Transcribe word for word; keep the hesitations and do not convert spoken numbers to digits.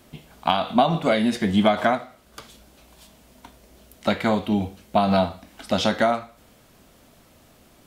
A mám tu aj dneska diváka, takého tu pána Stašaka.